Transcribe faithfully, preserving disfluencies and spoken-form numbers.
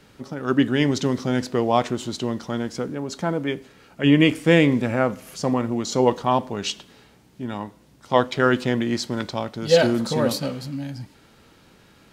Irby Green was doing clinics, Bill Watrous was doing clinics. It was kind of a, a unique thing to have someone who was so accomplished. You know, Clark Terry came to Eastman and talked to the yeah, students. Yeah, of course, you know. That was amazing.